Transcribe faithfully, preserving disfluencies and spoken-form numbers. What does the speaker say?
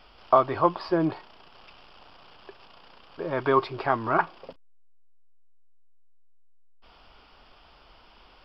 are the Hobson uh, built-in camera,